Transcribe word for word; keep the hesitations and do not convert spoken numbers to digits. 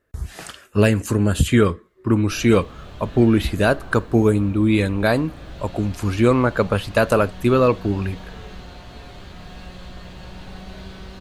La informació, promoció o publicitat que puga induir a engany o confusió en la capacitat electiva del públic.